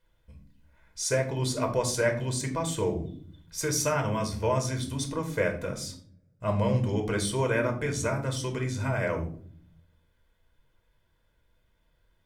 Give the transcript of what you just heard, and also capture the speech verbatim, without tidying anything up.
Séculos após séculos se passou. Cessaram as vozes dos profetas. A mão do opressor era pesada sobre Israel.